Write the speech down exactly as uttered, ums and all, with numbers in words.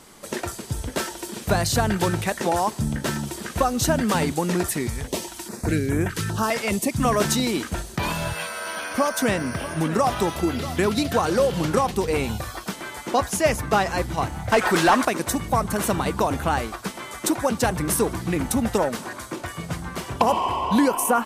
แฟชั่นบนแคทวอล์กฟังก์ชันใหม่บนมือถือหรือ High-End Technology เพราะเทรนด์หมุนรอบตัวคุณเร็วยิ่งกว่าโลกหมุนรอบตัวเอง Popses by iPod ให้คุณล้ำไปกับทุกความทันสมัยก่อนใครทุกวันจันทร์ถึงศุกร์หนึ่งทุ่มตรงป๊อปเลือกซะ